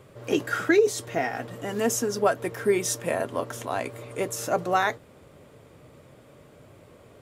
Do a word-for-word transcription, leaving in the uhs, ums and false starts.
a crease pad, and this is what the crease pad looks like. It's a black